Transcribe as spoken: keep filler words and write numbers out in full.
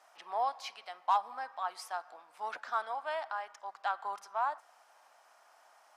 Մոտ, չգիտեմ, պահում է պայուսակում, որքանով է այդ օգտագործված